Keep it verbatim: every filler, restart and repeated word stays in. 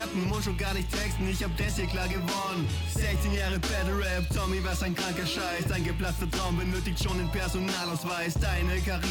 Muss schon gar nicht texten, ich hab das hier klar gewonnen. sechzehn Jahre Battle Rap, Tommy, was ein kranker Scheiß. Dein geplatzter Traum benötigt schon den Personalausweis. Deine Karriere